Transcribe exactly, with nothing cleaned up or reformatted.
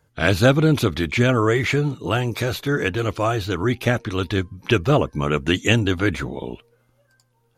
As evidence of degeneration, Lancaster identifies the recapitulative development of the individual.